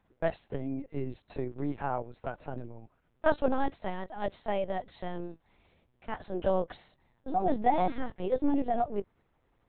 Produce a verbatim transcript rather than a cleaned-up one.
the best thing is to rehouse that animal. That's what I'd say. I'd, I'd say that um, cats and dogs, as long as they're happy, it doesn't matter if they're not with